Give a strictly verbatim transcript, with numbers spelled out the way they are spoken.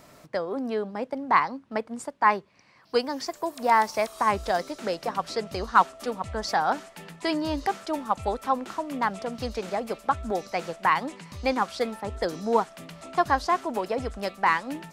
tử như máy tính bảng, máy tính xách tay. Quỹ ngân sách quốc gia sẽ tài trợ thiết bị cho học sinh tiểu học, trung học cơ sở. Tuy nhiên, cấp trung học phổ thông không nằm trong chương trình giáo dục bắt buộc tại Nhật Bản, nên học sinh phải tự mua. Theo khảo sát của Bộ Giáo dục Nhật Bản,